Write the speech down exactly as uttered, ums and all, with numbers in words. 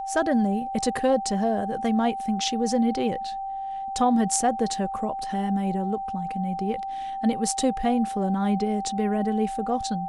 Suddenly, it occurred to her that they might think she was an idiot. Tom had said that her cropped hair made her look like an idiot, and it was too painful an idea to be readily forgotten.